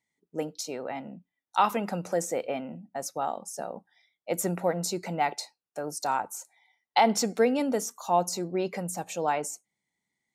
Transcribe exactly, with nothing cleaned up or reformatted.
linked to and often complicit in as well. So it's important to connect those dots and to bring in this call to reconceptualize